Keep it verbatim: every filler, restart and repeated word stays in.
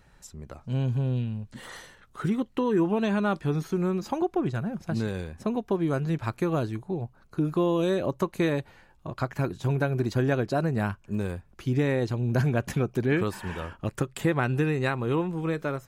했습니다. 음흠. 그리고 또 요번에 하나 변수는 선거법이잖아요. 사실 네. 선거법이 완전히 바뀌어가지고 그거에 어떻게 각 정당들이 전략을 짜느냐, 네. 비례 정당 같은 것들을 그렇습니다. 어떻게 만드느냐, 뭐 이런 부분에 따라서